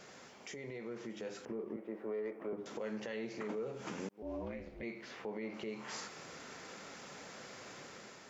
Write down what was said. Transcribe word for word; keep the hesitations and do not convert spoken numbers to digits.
three neighbours which are close, which is very close. One Chinese neighbour who always bakes for me cakes.